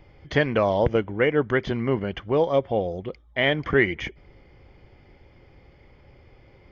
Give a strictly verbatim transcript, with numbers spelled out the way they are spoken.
Tyndall, the Greater Britain Movement will uphold and preach